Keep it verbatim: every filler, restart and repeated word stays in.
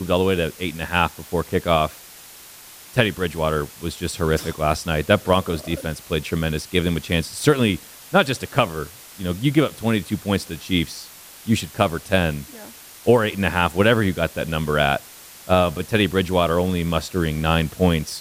moved all the way to eight and a half before kickoff. Teddy Bridgewater was just horrific last night. That Broncos defense played tremendous, gave them a chance, certainly not just to cover. You know, you give up twenty-two points to the Chiefs, you should cover ten yeah. or eight and a half, whatever you got that number at. Uh, but Teddy Bridgewater only mustering nine points